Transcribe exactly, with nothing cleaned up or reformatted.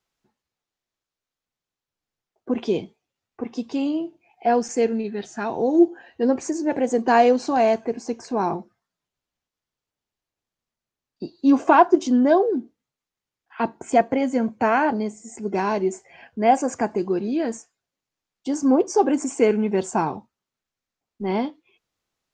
Por quê? Porque quem é o ser universal ou eu não preciso me apresentar, eu sou heterossexual. E, e o fato de não a, se apresentar nesses lugares, nessas categorias, diz muito sobre esse ser universal, né?